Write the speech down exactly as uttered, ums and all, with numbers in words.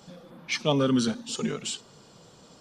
şükranlarımızı sunuyoruz.